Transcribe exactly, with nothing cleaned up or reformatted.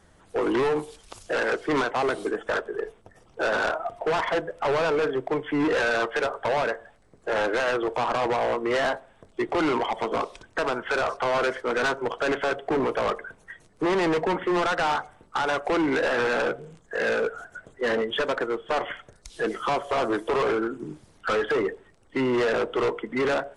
واليوم فيما يتعلق بالاستعدادات. واحد، اولا لازم يكون في فرق طوارئ غاز وكهرباء ومياه في كل المحافظات، ثمان فرق طوارئ في مجالات مختلفه تكون متواجده. اثنين، ان يكون في مراجعه على كل يعني شبكه الصرف الخاصه بالطرق الرئيسيه، في طرق كبيره